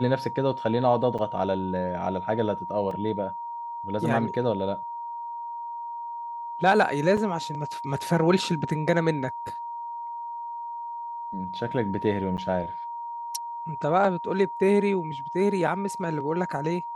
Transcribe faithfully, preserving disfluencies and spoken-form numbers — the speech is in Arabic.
لنفسك كده وتخليني اقعد اضغط على ال- على الحاجه اللي هتتقور ليه بقى؟ ولازم اعمل يعني كده ولا لا؟ لا لا، لازم عشان ما تف- ما تفرولش البتنجانة منك. انت شكلك بتهري ومش عارف. انت بقى بتقولي بتهري ومش بتهري، يا عم اسمع اللي بقولك عليه.